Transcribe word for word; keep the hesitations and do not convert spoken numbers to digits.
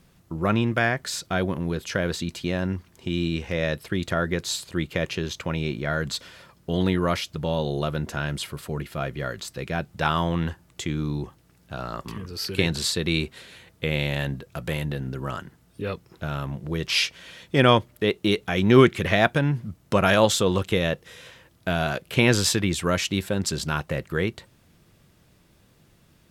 running backs, I went with Travis Etienne. He had three targets, three catches, twenty-eight yards, only rushed the ball eleven times for forty-five yards. They got down to um, Kansas City. Kansas City and abandoned the run. Yep. Um, which, you know, it, it, I knew it could happen, but I also look at uh, Kansas City's rush defense is not that great.